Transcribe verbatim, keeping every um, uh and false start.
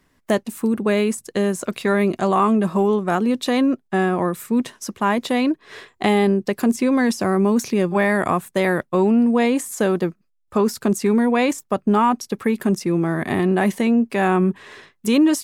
that the food waste is occurring along the whole value chain uh, or food supply chain. And the consumers are mostly aware of their own waste, so the post-consumer waste, but not the pre-consumer. And I think um, the industry